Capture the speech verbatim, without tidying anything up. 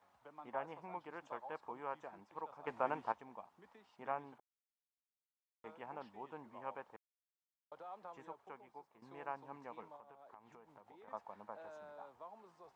이란이 핵무기를 절대 보유하지 않도록 하겠다는 다짐과 이란 제기하는 모든 위협에 대해 지속적이고 긴밀한 협력을 거듭 강조했다고 백악관은 밝혔습니다.